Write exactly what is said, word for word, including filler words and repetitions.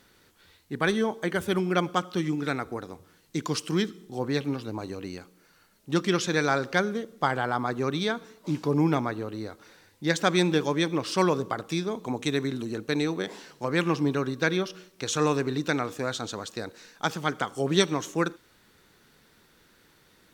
Y para ello hay que hacer un gran pacto y un gran acuerdo y construir gobiernos de mayoría. Yo quiero ser el alcalde para la mayoría y con una mayoría. Ya está bien de gobiernos solo de partido, como quiere Bildu y el P N V, gobiernos minoritarios que solo debilitan a la ciudad de San Sebastián. Hace falta gobiernos fuertes.